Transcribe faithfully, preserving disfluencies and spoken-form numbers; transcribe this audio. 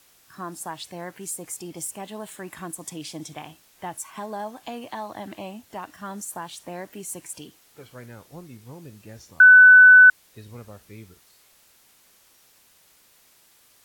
com slash therapy sixty to schedule a free consultation today. That's hello, A L M A dot com slash therapy sixty. Because right now, on the Roman guest line is one of our favorites.